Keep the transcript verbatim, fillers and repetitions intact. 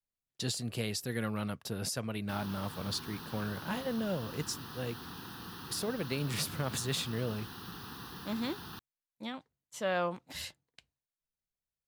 just in case they're going to run up to somebody nodding off on a street corner. I don't know. It's like sort of a dangerous proposition, really. Mm-hmm. Yeah. So